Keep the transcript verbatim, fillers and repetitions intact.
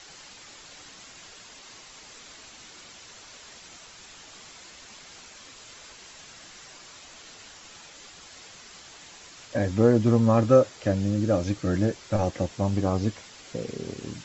Evet, böyle durumlarda kendini birazcık böyle rahatlatman, birazcık eee